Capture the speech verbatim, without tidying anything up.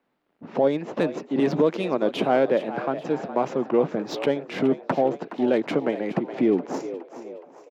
For instance, it is working on a trial that enhances muscle growth and strength through pulsed electromagnetic fields.